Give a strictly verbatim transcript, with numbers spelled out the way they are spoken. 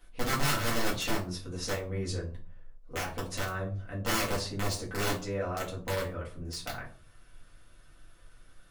He did not have any chance for the same reason, lack of time, and doubtless he missed a great deal out of boyhood from this fact.